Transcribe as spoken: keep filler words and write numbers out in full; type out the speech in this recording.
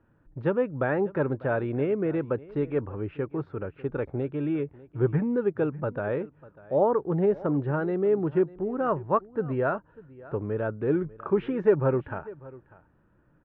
जब एक बैंक कर्मचारी ने मेरे बच्चे के भविष्य को सुरक्षित रखने के लिए विभिन्न विकल्प बताए और उन्हें समझाने में मुझे पूरा वक्त दिया तो मेरा दिल खुशी से भर उठा।